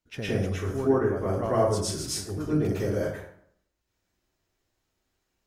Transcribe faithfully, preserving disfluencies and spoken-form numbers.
change reported by the provinces, including Quebec.